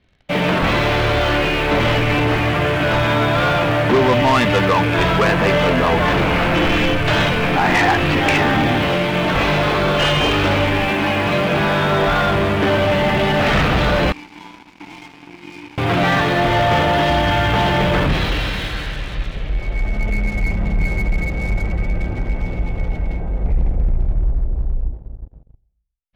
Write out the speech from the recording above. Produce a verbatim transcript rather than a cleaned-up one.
We'll remind the Longers where they belong. I had to kill you.